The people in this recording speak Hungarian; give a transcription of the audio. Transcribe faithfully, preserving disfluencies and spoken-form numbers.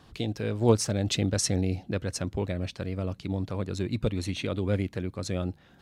Volt szerencsém beszélni Debrecen polgármesterével, aki mondta, hogy az ő iparűzési adóbevételük az olyan